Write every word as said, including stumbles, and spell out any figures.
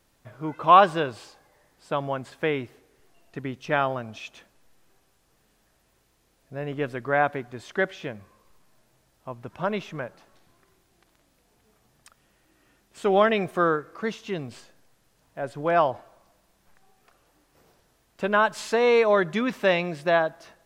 who causes someone's faith to be challenged. And then he gives a graphic description of the punishment. It's a warning for Christians as well, to not say or do things that